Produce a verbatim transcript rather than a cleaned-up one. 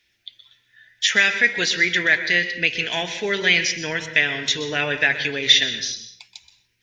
Traffic was redirected, making all four lanes northbound to allow evacuations.